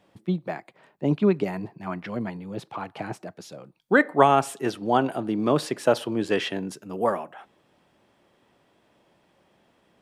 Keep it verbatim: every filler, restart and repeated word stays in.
feedback. Thank you again. Now enjoy my newest podcast episode. Rick Ross is one of the most successful musicians in the world.